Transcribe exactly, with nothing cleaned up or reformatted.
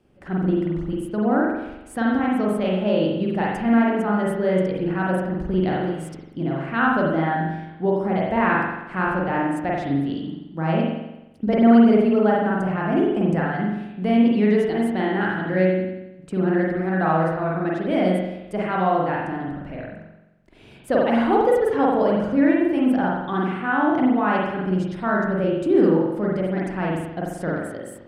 company completes the work. Sometimes they'll say, hey, you've got ten items on this list. If you have us complete at least, you know, half of them, we'll credit back half of that inspection fee, right? But knowing that if you elect not to have anything done, then you're just going to spend that one hundred dollars, two hundred dollars, three hundred dollars, however much it is, to have all of that done and prepared. So I hope this was helpful in clearing things up on how and why companies charge what they do for different types of services.